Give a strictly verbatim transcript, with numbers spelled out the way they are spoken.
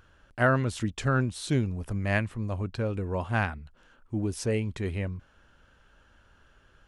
Aramis returned soon with a man from the Hôtel de Rohan, who was saying to him,